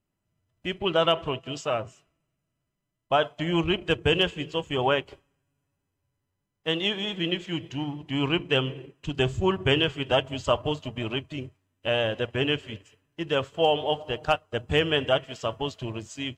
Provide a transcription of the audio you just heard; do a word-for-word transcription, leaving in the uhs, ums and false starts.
people that are producers, but do you reap the benefits of your work? And even if you do, do you reap them to the full benefit that you're supposed to be reaping uh, the benefits in the form of the, the payment that you're supposed to receive?